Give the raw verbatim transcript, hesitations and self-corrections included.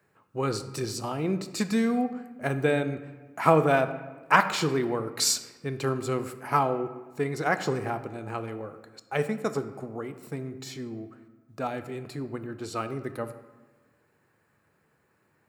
was designed to do, and then how that actually works in terms of how things actually happen and how they work. I think that's a great thing to dive into when you're designing the government.